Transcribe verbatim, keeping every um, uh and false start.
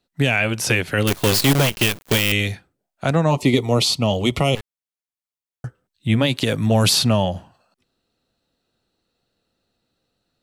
Yeah, I would say fairly close. You might get way, I don't know if you get more snow. We probably, you might get more snow.